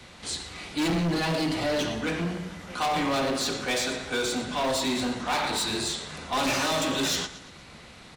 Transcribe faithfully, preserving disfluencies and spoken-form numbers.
In that it has written copyright suppressive person policies and practices on how to describe